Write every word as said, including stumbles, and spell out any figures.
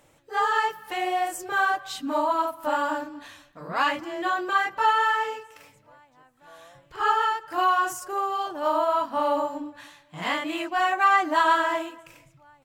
Life is much more fun riding on my bike. Park or school or home, anywhere I like.